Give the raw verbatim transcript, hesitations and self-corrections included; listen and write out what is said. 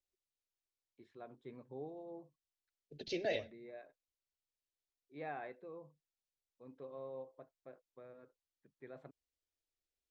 Islam Chinghu. Itu Cina ya? Kemudian ya itu untuk pet- pet- pet- petilasan